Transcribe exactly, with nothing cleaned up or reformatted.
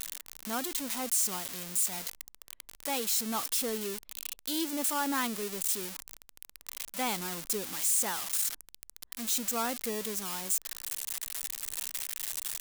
nodded her head slightly and said, "They shall not kill you, even if I am angry with you. Then I will do it myself." And she dried Gerda's eyes